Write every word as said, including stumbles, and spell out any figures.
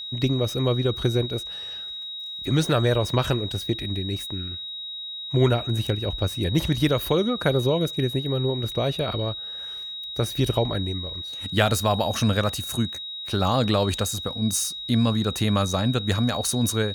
ein Ding, was immer wieder präsent ist. Wir müssen da mehr draus machen und das wird in den nächsten Monaten sicherlich auch passieren. Nicht mit jeder Folge, keine Sorge, es geht jetzt nicht immer nur um das Gleiche, aber das wird Raum einnehmen bei uns. Ja, das war aber auch schon relativ früh klar, glaube ich, dass es bei uns immer wieder Thema sein wird. Wir haben ja auch so unsere